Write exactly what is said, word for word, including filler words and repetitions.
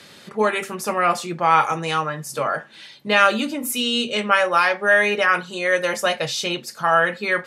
imported from somewhere else you bought on the online store. Now you can see in my library down here, there's like a shaped card here